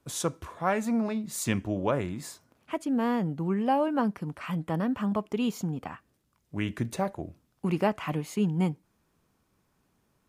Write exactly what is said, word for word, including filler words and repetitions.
surprisingly simple ways. 하지만 놀라울 만큼 간단한 방법들이 있습니다. We could tackle. 우리가 다룰 수 있는.